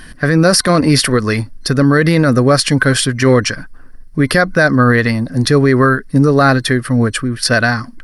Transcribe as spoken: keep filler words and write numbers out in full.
Having thus gone eastwardly to the meridian of the western coast of Georgia, we kept that meridian until we were in the latitude from which we set out.